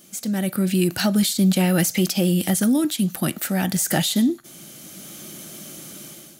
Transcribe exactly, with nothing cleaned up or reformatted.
Systematic review published in J O S P T as a launching point for our discussion.